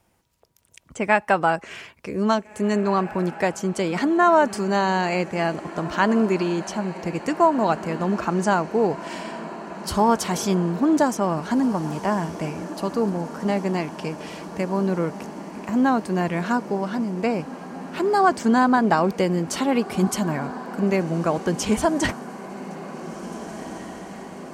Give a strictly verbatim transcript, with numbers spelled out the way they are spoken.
제가 아까 막 이렇게 음악 듣는 동안 보니까 진짜 이 한나와 두나에 대한 어떤 반응들이 참 되게 뜨거운 것 같아요. 너무 감사하고 저 자신 혼자서 하는 겁니다. 네, 저도 뭐 그날그날 이렇게 대본으로 이렇게 한나와 두나를 하고 하는데 한나와 두나만 나올 때는 차라리 괜찮아요. 근데 뭔가 어떤 제삼자